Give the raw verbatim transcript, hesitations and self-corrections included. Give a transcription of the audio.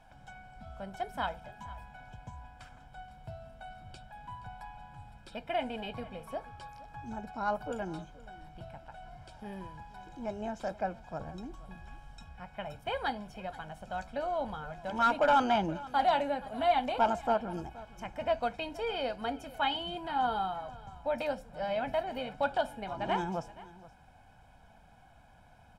కొంచెం సాల్ట్. ఎక్కడండి native place? మాది పాలకొల్లు అండి. అది కథ. ఇవన్నీ ఒకసారి కలుపుకోవాలండి. అక్కడైతే మంచిగా పనస తోటలు, మామిడి తోటలు మాకు కూడా ఉన్నాయండి. అదే అడుగుదా, ఉన్నాయండి పనస తోటలు ఉన్నాయి. చక్కగా కొట్టించి మంచి ఫైన్ పొడి వస్తుంది, ఏమంటారు దీని పొట్టు వస్తుందేమో కదా.